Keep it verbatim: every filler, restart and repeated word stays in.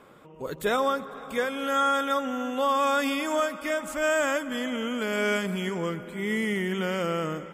وتوكل على الله وكفى بالله وكيلا.